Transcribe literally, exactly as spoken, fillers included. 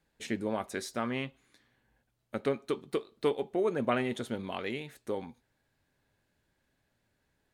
išli dvoma cestami. A to, to, to, to pôvodné balenie, čo sme mali v tom